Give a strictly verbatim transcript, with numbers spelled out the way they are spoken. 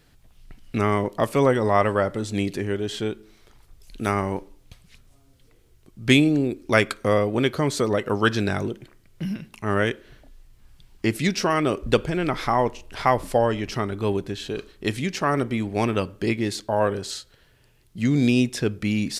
Now, I feel like a lot of rappers need to hear this shit. Now, being like, uh, when it comes to like originality, mm-hmm. all right? If you trying to, depending on how how far you're trying to go with this shit, if you trying to be one of the biggest artists, you need to be